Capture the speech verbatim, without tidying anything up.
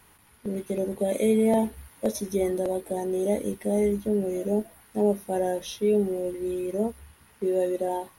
urugero rwa Eliya bakigenda baganira igare ryumuriro namafarashi yumuriro biba biraho